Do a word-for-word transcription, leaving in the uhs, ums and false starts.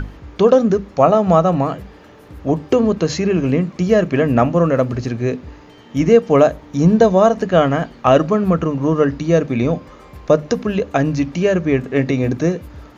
தொடர்ந்து பல மாதமாக ஒட்டுமொத்த சீரியல்களையும் டிஆர்பியில் நம்பர் ஒன் இடம் பிடிச்சிருக்கு. இதே போல் இந்த வாரத்துக்கான அர்பன் மற்றும் ரூரல் டிஆர்பிலையும் பத்து புள்ளி அஞ்சு டிஆர்பி ரேட்டிங் எடுத்து